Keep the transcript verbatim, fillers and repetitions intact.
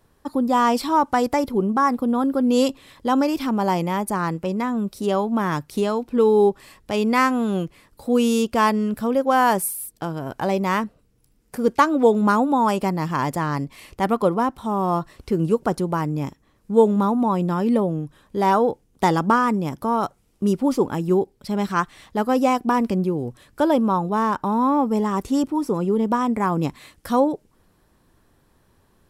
ถ้าคุณยายชอบไปใต้ถุนบ้านคนโน้นคนนี้แล้วไม่ได้ทำอะไรนะอาจารย์ไปนั่งเคี้ยวหมากเคี้ยวพลูไปนั่งคุยกันเขาเรียกว่าเอ่ออะไรนะคือตั้งวงเม้ามอยกันนะคะอาจารย์แต่ปรากฏว่าพอถึงยุคปัจจุบันเนี่ยวงเม้ามอยน้อยลงแล้วแต่ละบ้านเนี่ยก็มีผู้สูงอายุใช่ไหมคะแล้วก็แยกบ้านกันอยู่ก็เลยมองว่าอ๋อเวลาที่ผู้สูงอายุในบ้านเราเนี่ยเขา